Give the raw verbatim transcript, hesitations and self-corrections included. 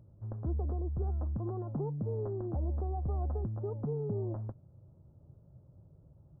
Dulce deliciosa como una cookie. Hoy estoy a fuego, soy Chucky.